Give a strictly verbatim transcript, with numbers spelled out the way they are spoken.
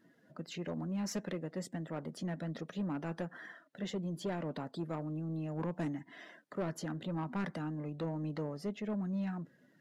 cât și România se pregătesc pentru a deține pentru prima dată președinția rotativă a Uniunii Europene. Croația în prima parte a anului două mii douăzeci, România